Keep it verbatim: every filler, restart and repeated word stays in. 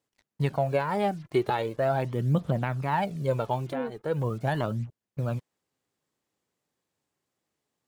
Như con gái á, thì thầy tao hay định mức là năm cái, nhưng mà con trai Ừm. thì tới mười cái lận, nhưng mà